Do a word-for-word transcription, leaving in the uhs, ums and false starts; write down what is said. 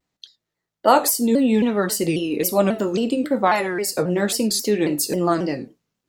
Bucks New University is one of the leading providers of nursing students in London.